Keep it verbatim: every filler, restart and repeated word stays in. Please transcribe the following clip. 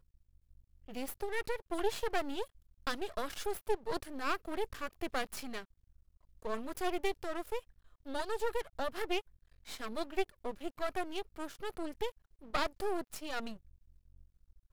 রেস্তোরাঁটার পরিষেবা নিয়ে আমি অস্বস্তি বোধ না করে থাকতে পারছি না। কর্মচারীদের তরফে মনোযোগের অভাবে সামগ্রিক অভিজ্ঞতা নিয়ে প্রশ্ন তুলতে বাধ্য হচ্ছি আমি।